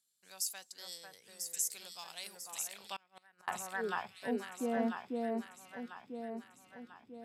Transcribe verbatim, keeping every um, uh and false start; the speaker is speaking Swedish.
Det var för att vi, vi skulle vara ihop längre och bara vara vänner. Och, och, och, och, och, och, och, och,